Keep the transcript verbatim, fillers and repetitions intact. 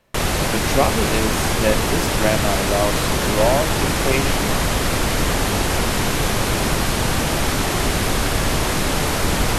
The trouble is that this grammar allows broad equations.